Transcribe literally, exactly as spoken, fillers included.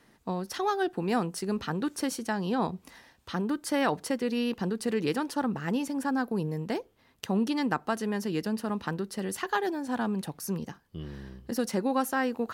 어, 상황을 보면 지금 반도체 시장이요. 반도체 업체들이 반도체를 예전처럼 많이 생산하고 있는데 경기는 나빠지면서 예전처럼 반도체를 사가려는 사람은 적습니다. 음. 그래서 재고가 쌓이고